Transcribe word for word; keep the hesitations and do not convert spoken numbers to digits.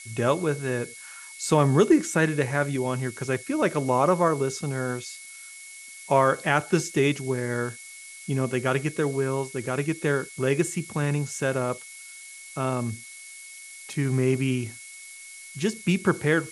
dealt with it. So I'm really excited to have you on here because I feel like a lot of our listeners are at the stage where, you know, they got to get their wills, they got to get their legacy planning set up um, to maybe just be prepared